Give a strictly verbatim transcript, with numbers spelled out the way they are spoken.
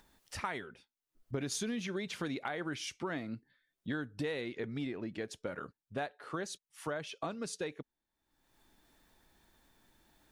tired. But as soon as you reach for the Irish Spring, your day immediately gets better. That crisp, fresh, unmistakable